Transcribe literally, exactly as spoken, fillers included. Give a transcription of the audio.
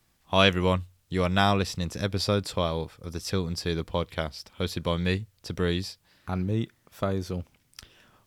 Hi everyone, you are now listening to episode twelve of the Tilton two the podcast, hosted by me, Tabriz. And me, Faisal.